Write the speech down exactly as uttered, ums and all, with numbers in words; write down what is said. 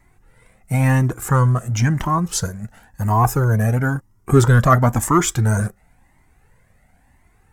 And from Jim Thompson, an author and editor, who's going to talk about the first in a